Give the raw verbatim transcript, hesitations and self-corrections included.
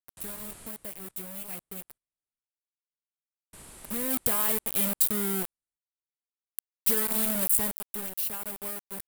journaling point that you're doing, I think, really dive into journaling in the sense of doing shadow work or